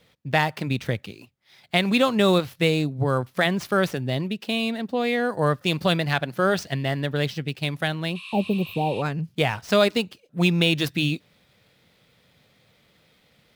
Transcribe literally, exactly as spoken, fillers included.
that can be tricky. And we don't know if they were friends first and then became employer, or if the employment happened first and then the relationship became friendly. I think it's that one. Yeah. So I think we may just be